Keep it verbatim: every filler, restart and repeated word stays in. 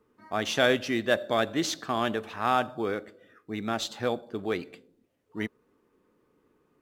I showed you that by this kind of hard work we must help the weak.